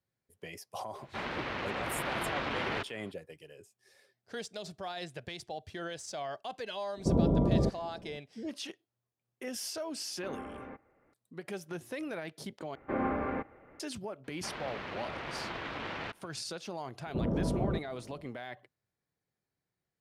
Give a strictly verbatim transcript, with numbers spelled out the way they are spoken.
baseball. Like that's, that's how big of a change I think it is. Chris, no surprise, the baseball purists are up in arms about the pitch clock, and which is so silly because the thing that I keep going, this is what baseball was for such a long time. Like this morning, I was looking back